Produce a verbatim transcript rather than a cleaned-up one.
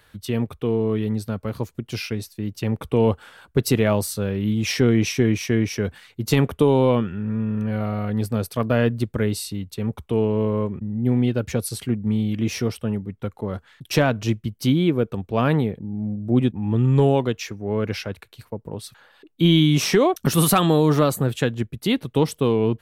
и тем, кто, я не знаю, поехал в путешествие, и тем, кто потерялся, и еще, еще, еще, еще, и тем, кто, не знаю, страдает депрессией, тем, кто не умеет общаться с людьми или еще что-нибудь такое. Чат джи пи ти в этом плане будет много чего решать, каких вопросов. И еще, что самое ужасное в чат джи пи ти, это то, что